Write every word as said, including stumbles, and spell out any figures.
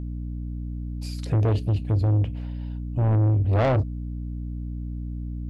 Das klingt echt nicht gesund. Ähm, ja.